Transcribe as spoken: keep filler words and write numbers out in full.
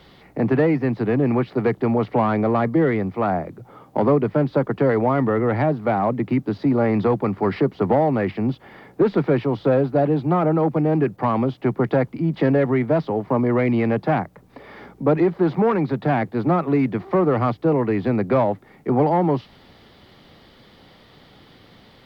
and today's incident in which the victim was flying a Liberian flag. Although Defense Secretary Weinberger has vowed to keep the sea lanes open for ships of all nations, this official says that is not an open-ended promise to protect each and every vessel from Iranian attack. But if this morning's attack does not lead to further hostilities in the Gulf, it will almost